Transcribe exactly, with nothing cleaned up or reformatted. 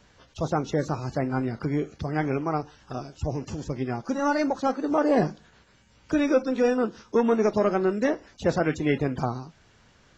조상 제사 하자냐냐. 그게 동양이 얼마나 어, 좋은 풍속이냐. 그래 말해, 목사 그래 말해. 그러니까 어떤 교회는 어머니가 돌아갔는데 제사를 지내야 된다.